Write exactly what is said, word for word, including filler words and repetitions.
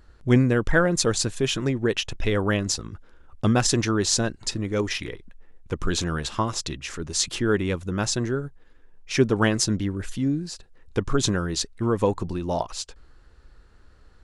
When their parents are sufficiently rich to pay a ransom, a messenger is sent to negotiate. The prisoner is hostage for the security of the messenger. Should the ransom be refused, the prisoner is irrevocably lost.